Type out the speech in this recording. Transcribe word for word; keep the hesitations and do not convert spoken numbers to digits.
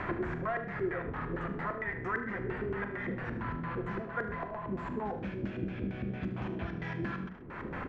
Friendship, I'm in agreement with the nation. It's nothing off the scope.